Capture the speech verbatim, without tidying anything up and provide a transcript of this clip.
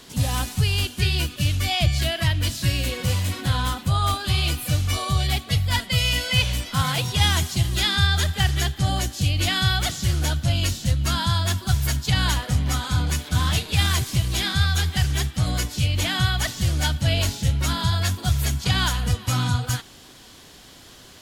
Як витівки вечорами шили, на вулицю гулять не ходили, а я черняла, карта кучеряла, шила, вишивала, хлопців чарувала. А я черняла, карта кучеряла, шила, вишивала, хлопців чарувала.